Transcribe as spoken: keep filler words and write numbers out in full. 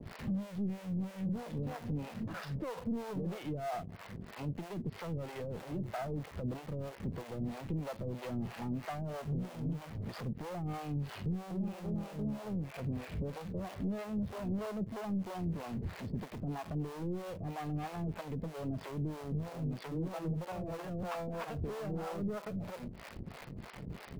Jadi ya mungkin dia kesel kali ya, dia tahu kita bener gitu kan, mungkin nggak tahu dia mantap, disuruh pulang, nggak pulang pulang pulang. Di situ kita makan dulu, aman-aman kan kita bawa nasi uduk, nasi uduk paling berat, nasi uduk